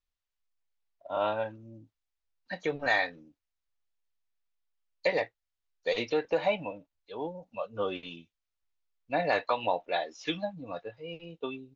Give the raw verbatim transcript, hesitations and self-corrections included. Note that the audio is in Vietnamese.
Ờ, nói chung là đấy là vậy tôi tôi thấy mọi kiểu mọi người nói là con một là sướng lắm, nhưng mà tôi thấy tôi